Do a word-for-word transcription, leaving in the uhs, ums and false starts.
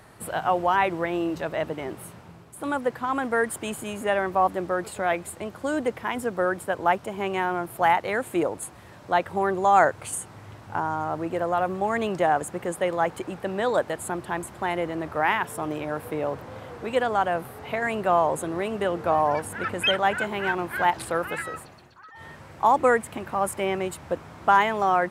A wide range of evidence. Some of the common bird species that are involved in bird strikes include the kinds of birds that like to hang out on flat airfields, like horned larks. Uh, we get a lot of mourning doves because they like to eat the millet that's sometimes planted in the grass on the airfield. We get a lot of herring gulls and ring-billed gulls because they like to hang out on flat surfaces. All birds can cause damage, but by and large,